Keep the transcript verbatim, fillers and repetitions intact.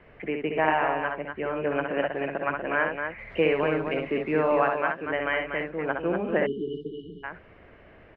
crítica a una gestión de una federación internacional que, bueno, en principio, además, su lema es el Unasum,